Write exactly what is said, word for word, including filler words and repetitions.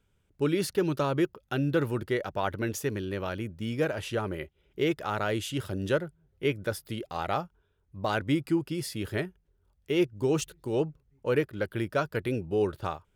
Police کے مطابق under would کے اپارٹمنٹ سے ملنے والی دیگر اشیاء میں ایک آرائشی خنجر، ایک دستی آرا، باربیکیو کی سیخیں، ایک گوشت کوب اور ایک لکڑی کا کٹنگ بورڈ تھا۔